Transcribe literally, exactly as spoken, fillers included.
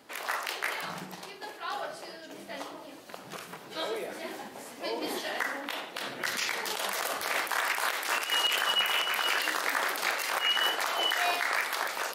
Give the flower to Mister Lee. Oh, yeah. Hey, Mister